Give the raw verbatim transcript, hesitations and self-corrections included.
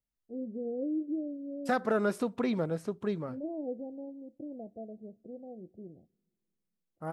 Y yo O dije, sea, pero no es tu prima, no es tu prima. no, ella no es mi prima, pero si es prima de mi prima.